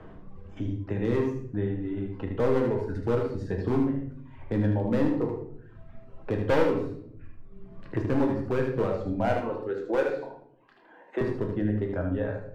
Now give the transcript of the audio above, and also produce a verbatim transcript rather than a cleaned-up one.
interés de, de que todos los esfuerzos se sumen. En el momento que todos estemos dispuestos a sumar nuestro esfuerzo, esto tiene que cambiar.